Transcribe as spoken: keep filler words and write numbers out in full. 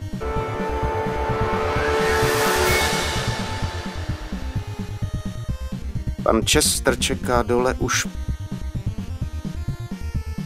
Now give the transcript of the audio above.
Pan Chester čeká dole už